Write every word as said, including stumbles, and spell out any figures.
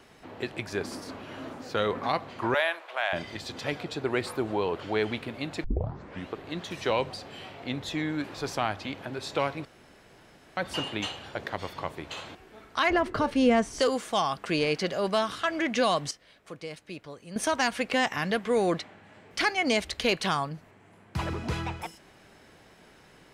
It exists. So our grand plan is to take it to the rest of the world where we can integrate people into jobs, into society, and they're starting quite simply a cup of coffee. I Love Coffee has so far created over one hundred jobs for deaf people in South Africa and abroad. Tanya Neft, Cape Town.